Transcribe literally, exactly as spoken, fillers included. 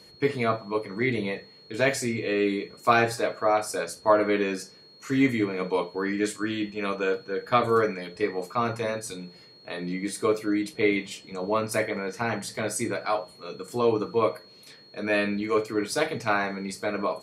picking up a book and reading it, there's actually a five-step process. Part of it is previewing a book, where you just read, you know, the, the cover and the table of contents, and, and you just go through each page, you know, one second at a time, just kind of see the out, uh, the flow of the book. And then you go through it a second time, and you spend about